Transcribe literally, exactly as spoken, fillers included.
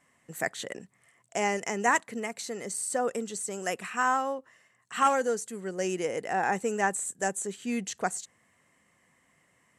infection. And and that connection is so interesting. Like how how are those two related? Uh, I think that's that's a huge question.